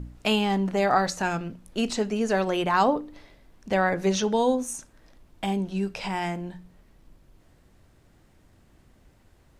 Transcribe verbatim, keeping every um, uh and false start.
And there are some, each of these are laid out. There are visuals, and you can